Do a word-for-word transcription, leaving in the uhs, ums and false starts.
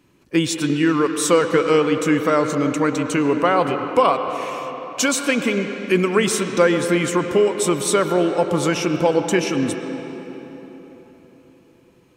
Eastern Europe circa early two thousand twenty-two about it. But just thinking in the recent days, these reports of several opposition politicians